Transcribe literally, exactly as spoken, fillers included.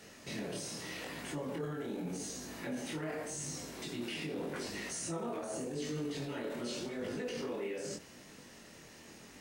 from burnings and threats to be killed. Some of us in this room tonight must wear literally a